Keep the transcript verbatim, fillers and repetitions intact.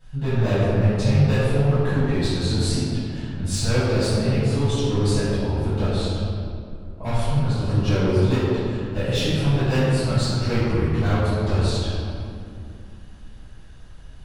Limbeck maintained their former copiousness of seed, and served as an inexhaustible receptacle for dust. Often, as little Joe was lit, there issued from the dense, moist drapery clouds of dust.